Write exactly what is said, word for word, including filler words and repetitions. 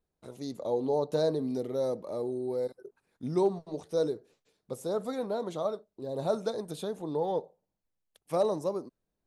خفيف او نوع تاني من الراب او لون مختلف. بس هي الفكره ان انا مش عارف يعني، هل ده انت شايفه ان هو فعلا ظابط